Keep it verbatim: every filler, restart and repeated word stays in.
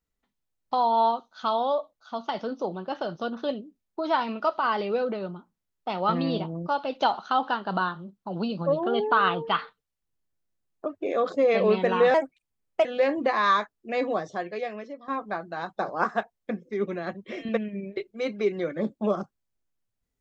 พอเขาเขาใส่ส้นสูงมันก็เสริมส้นขึ้นผู้ชายมันก็ปาเลเวลเดิมอะแต่ว่าอืมีดอะก็มไปเจาะเข้ากลางกระบาลของผู้หญิงคนโอ้นี้ก็เลยตายจ้ะโอเคโอเคโอ้ยเป็นไงล่ะเป็นเรื่องเป็นเรื่องดาร์กในหัวฉันก็ยังไม่ใช่ภาพนั้นนะแต่ว่าเป็นฟิลนั้นอืมมีดบินอยู่ในหัว